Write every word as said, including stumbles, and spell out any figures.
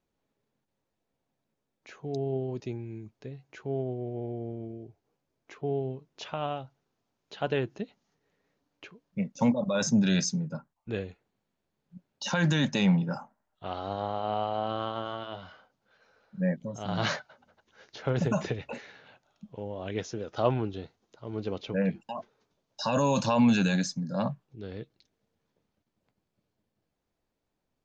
초딩 때? 초, 초, 차, 차될 때? 초, 예, 정답 말씀드리겠습니다. 네. 철들 때입니다. 아, 네, 아, 그렇습니다. 철될 때. 어, 알겠습니다. 다음 문제. 다음 문제 네, 맞춰볼게요. 바- 바로 다음 문제 내겠습니다. 네.